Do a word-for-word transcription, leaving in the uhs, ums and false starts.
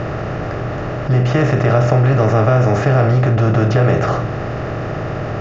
Les pièces étaient rassemblées dans un vase en céramique de de diamètre.